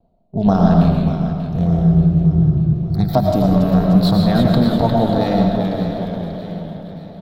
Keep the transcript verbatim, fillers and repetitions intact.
umani. Eh, infatti non, non so neanche un po' come